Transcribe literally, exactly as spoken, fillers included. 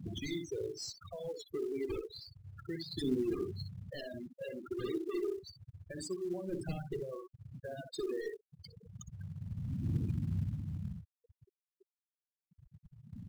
Jesus calls for leaders, Christian leaders, and, and great leaders. And so we want to talk about that today.